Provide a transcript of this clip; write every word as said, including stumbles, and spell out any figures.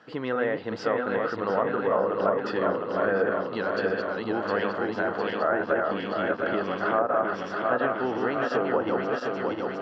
humiliate himself in the criminal underworld, like to, uh, you know, to, you know, for example, like he, he appears on Hard Ass. Imagine Wolverine, what he